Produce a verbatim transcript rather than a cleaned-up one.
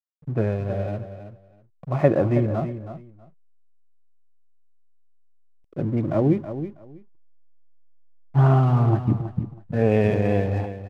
بواحد قديم ها؟ قديم قوي. آه. آه.